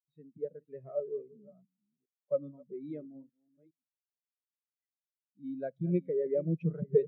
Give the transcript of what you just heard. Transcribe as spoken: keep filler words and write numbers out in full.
se sentía reflejado en la, cuando nos veíamos, ¿no? Y la química, y había mucho respeto.